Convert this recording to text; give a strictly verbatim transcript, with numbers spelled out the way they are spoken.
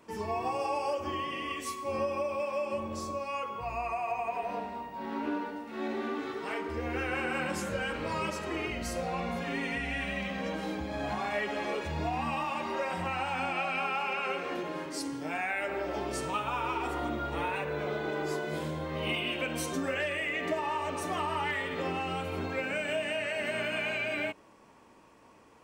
All these folks around, I guess there must be something I don't comprehend. Sparrows have companions, even stray dogs find a friend.